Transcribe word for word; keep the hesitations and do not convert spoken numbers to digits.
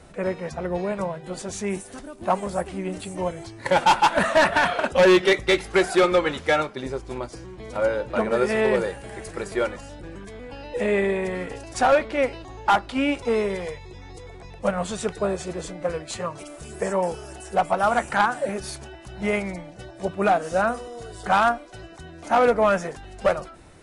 espere que es algo bueno, entonces sí, estamos aquí bien chingones. Oye, ¿qué, ¿qué expresión dominicana utilizas tú más? A ver, para que nos des un poco de expresiones. Eh, ¿Sabe que aquí, eh, bueno, no sé si se puede decir eso en televisión, pero la palabra K es bien popular, ¿verdad? K, ¿sabe lo que van a decir? Bueno,